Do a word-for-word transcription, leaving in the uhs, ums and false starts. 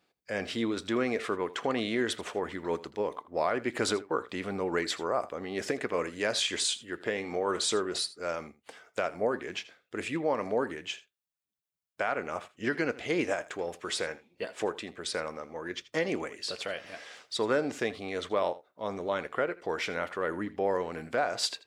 And he was doing it for about twenty years before he wrote the book. Why? Because it worked, even though rates were up. I mean, you think about it. Yes, you're you're paying more to service um, that mortgage. But if you want a mortgage bad enough, you're going to pay that twelve percent, yeah. fourteen percent on that mortgage anyways. That's right. Yeah. So then the thinking is, well, on the line of credit portion, after I reborrow and invest,